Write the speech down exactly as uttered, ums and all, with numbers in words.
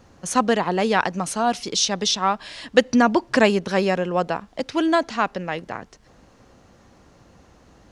صبر عليها قد ما صار في اشياء بشعة، بدنا بكرة يتغير الوضع. It will not happen like that.